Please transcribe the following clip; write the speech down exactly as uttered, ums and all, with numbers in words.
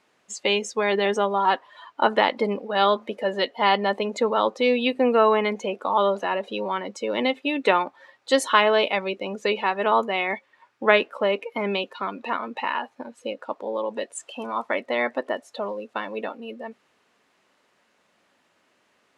his face where there's a lot of that didn't weld because it had nothing to weld to, you can go in and take all those out if you wanted to. And if you don't, just highlight everything so you have it all there. Right click and make compound path. I see a couple little bits came off right there, but that's totally fine. We don't need them.